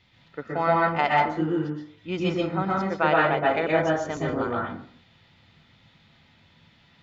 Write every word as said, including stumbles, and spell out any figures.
Performed at Toulouse using components provided by the Airbus assembly line.